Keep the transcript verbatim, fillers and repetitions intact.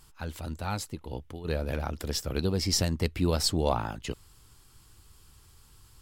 al fantastico oppure a delle altre storie, dove si sente più a suo agio?